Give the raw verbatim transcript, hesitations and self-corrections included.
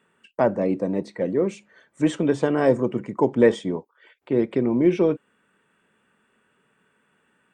πάντα ήταν έτσι κι αλλιώς, βρίσκονται σε ένα ευρωτουρκικό πλαίσιο. Και, και νομίζω